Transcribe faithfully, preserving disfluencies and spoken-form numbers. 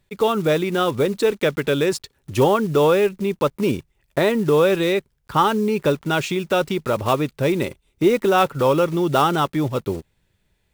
Silicon વેલીના venture capitalist, John ડોએરની પત્ની, N ડોએરે ખાનની કલ્પનાશીલતાથી પ્રભાવિત થઈને, એક લાખ ડોલરનું દાન આપ્યું હતું.